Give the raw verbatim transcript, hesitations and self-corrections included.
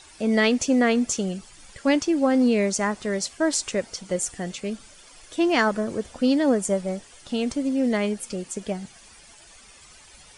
In nineteen nineteen, twenty-one years after his first trip to this country, King Albert with Queen Elizabeth came to the United States again.